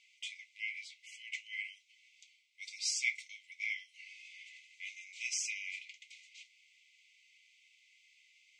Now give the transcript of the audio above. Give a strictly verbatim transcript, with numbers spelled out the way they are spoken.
to the brothers refrigerator with a sink over there. And then this side,